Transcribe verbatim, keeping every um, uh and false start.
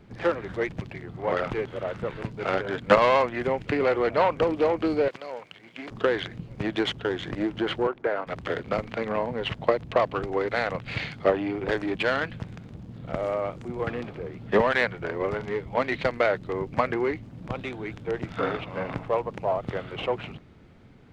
eternally grateful to you for what well, you did, but I felt a little bit... I just, no, you don't feel that way. No, no, don't do that, no. You, you're crazy. You're just crazy. You've just worked down up there. Nothing wrong. It's quite proper the way it handled. Are you, have you adjourned? Uh, we weren't in today. You weren't in today. Well, then you, when do you come back? Oh, Monday week? Monday week, thirty-first, uh, and twelve o'clock, and the social...